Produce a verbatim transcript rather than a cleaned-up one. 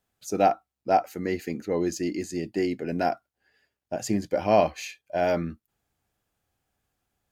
So that that for me thinks, well, is he is he a D? But then that that seems a bit harsh. Um,